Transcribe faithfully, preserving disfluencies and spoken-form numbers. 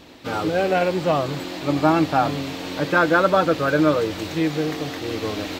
मेरा नाम रमजान रमजान साहब। अच्छा, गलबात थोड़े नाल होई थी? जी बिल्कुल ठीक हो गया।